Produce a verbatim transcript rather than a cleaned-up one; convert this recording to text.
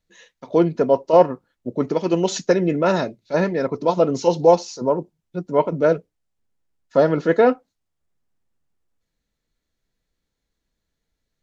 فكنت بضطر، وكنت باخد النص التاني من المنهج، فاهم يعني كنت بحضر انصاص باص برضه، كنت باخد بالي. فاهم الفكره؟